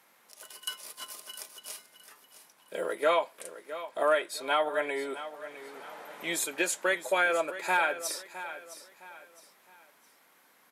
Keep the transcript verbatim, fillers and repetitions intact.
There we go. There we go. All right, so now we're going to use some disc brake quiet on the pads.